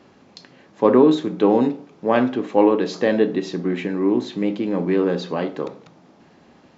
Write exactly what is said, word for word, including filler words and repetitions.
For those who don't want to follow the standard distribution rules, making a will is vital.